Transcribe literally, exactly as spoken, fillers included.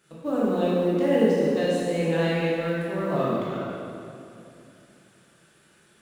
Well, like, that is the best thing I have heard for a long time.